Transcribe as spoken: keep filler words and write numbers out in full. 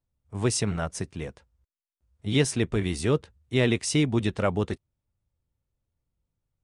восемнадцать лет. Если повезет, и Алексей будет работать